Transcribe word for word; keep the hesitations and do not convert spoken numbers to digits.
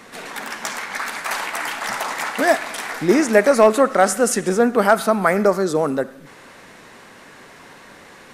Yeah. Please let us also trust the citizen to have some mind of his own. That